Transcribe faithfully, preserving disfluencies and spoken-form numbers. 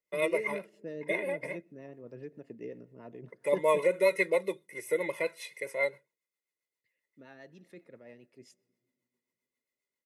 دقيقنا في دقيقنا في زيتنا يعني، ولا زيتنا في دقيقنا، ما علينا. طب ما لغايه دلوقتي برضه كريستيانو ما خدش كاس عالم. ما دي الفكره بقى يعني، كريستيانو